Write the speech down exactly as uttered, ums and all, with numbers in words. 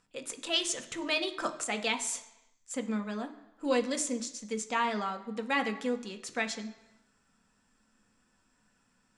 "It's a case of too many cooks, I guess," said Marilla, who had listened to this dialogue with a rather guilty expression.